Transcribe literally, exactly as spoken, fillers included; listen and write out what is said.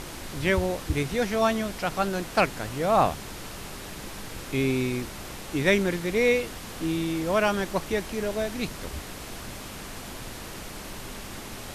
llevo dieciocho años trabajando en Talca, llevaba. Y, y de ahí me retiré y ahora me cogí aquí la Calle Cristo.